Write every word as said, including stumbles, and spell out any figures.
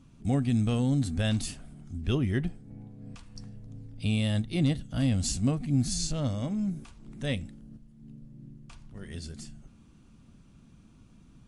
Morgan Bones Bent Billiard. And in it, I am smoking some thing. Where is it?